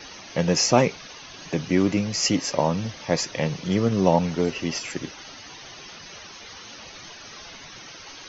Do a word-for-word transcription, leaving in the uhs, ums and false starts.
and the site the building sits on has an even longer history.